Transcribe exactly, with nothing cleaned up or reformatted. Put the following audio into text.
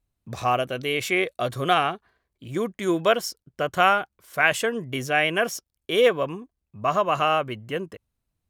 भारतदेशे अधुना यूट्यूबर्स् तथा फ्याशन् डिजैनर्स् एवं बहवः विद्यन्ते